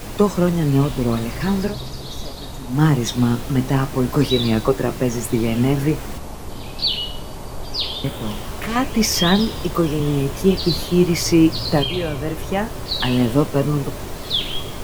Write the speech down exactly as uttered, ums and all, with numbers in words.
οκτώ χρόνια νεότερο Αλεχάνδρο, μάρισμα μετά από οικογενειακό τραπέζι στη Γενέβη. Εδώ, κάτι σαν οικογενειακή επιχείρηση τα δύο αδέρφια, αλλά εδώ παίρνουν το